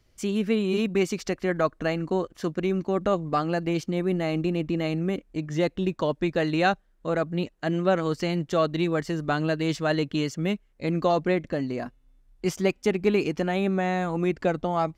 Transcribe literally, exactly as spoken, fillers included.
सी फिर यही basic structure doctrine को सुप्रीम कोर्ट ऑफ बांग्लादेश ने भी नाइनटीन एटी नाइन में एग्जैक्टली कॉपी कर लिया और अपनी अनवर हुसैन चौधरी वर्सेस बांग्लादेश वाले केस में इनकॉर्पोरेट कर लिया। इस लेक्चर के लिए इतना ही। मैं उम्मीद करता हूँ आप